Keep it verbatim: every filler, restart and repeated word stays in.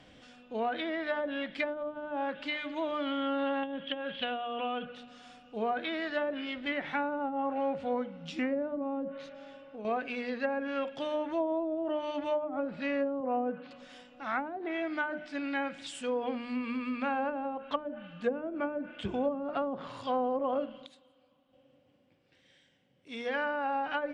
وإذا الكواكب انتثرت وإذا البحار فجرت وإذا القبور بعثرت علمت نفس ما قدمت وأخرت. يا